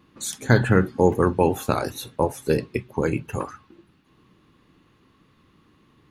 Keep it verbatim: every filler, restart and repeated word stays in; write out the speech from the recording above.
Scattered over both sides of the equator.